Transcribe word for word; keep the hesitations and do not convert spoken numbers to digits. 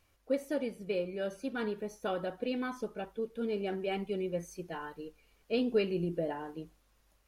Questo risveglio si manifestò dapprima soprattutto negli ambienti universitari e in quelli liberali.